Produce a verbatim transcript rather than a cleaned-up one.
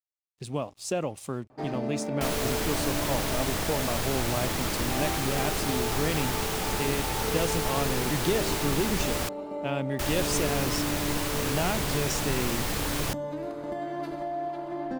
as well. Settle for, you know, lace them out because it feels so cold. I'll be pouring my whole life into it. That can be absolutely draining. It doesn't honor your gifts for leadership. Um, your gifts as not just a